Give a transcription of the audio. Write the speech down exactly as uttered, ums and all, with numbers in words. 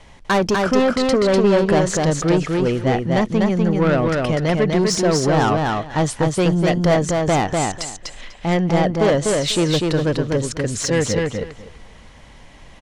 I declared to Lady Augusta briefly that nothing in the world can ever do so well as the thing that does best, and at this she looked a little disconcerted.